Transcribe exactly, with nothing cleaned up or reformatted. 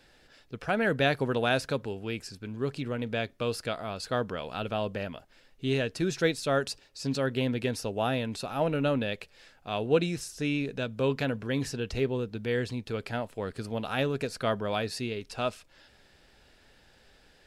The primary back over the last couple of weeks has been rookie running back Bo Scar- uh, Scarborough out of Alabama. He had two straight starts since our game against the Lions. So I want to know, Nick, uh, what do you see that Bo kind of brings to the table that the Bears need to account for? Because when I look at Scarborough, I see a tough